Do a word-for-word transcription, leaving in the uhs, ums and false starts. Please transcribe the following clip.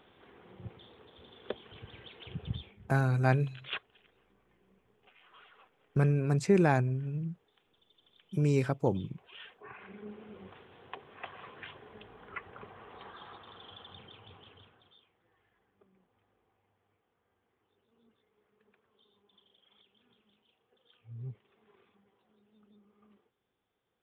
เอ่อร้านมันมันชื่อร้านมีครับผม